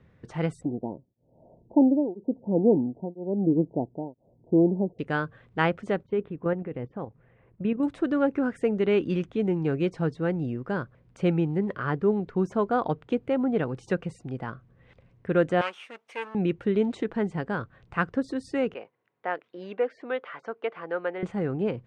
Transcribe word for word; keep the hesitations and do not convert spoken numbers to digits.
잘했습니다. 천구백오십사 년 경영한 미국 작가 존 허시가 라이프 잡지에 기고한 글에서 미국 초등학교 학생들의 읽기 능력이 저조한 이유가 재미있는 아동 도서가 없기 때문이라고 지적했습니다. 그러자 휴튼 미플린 출판사가 닥터 수스에게 딱 이백이십오 개 단어만을 사용해